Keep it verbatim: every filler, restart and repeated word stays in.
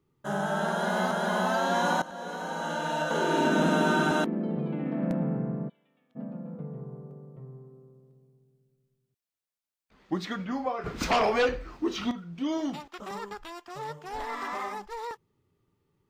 What you gonna do about it, man? What you gonna do?